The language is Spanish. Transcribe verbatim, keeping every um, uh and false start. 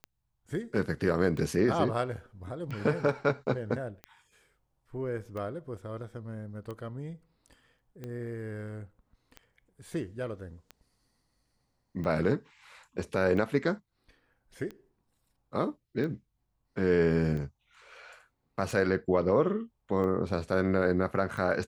¿Sí? Efectivamente, sí, Ah, sí. vale, vale, muy bien. Genial. Pues vale, pues ahora se me, me toca a mí. Eh, sí, ya lo tengo. Vale. ¿Está en África? Sí, Ah, bien. Eh, ¿pasa el Ecuador? Por- o sea, ¿está en, en una franja